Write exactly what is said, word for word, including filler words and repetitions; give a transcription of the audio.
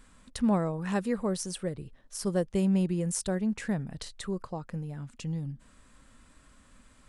Tomorrow, have your horses ready, so that they may be in starting trim at two o'clock in the afternoon.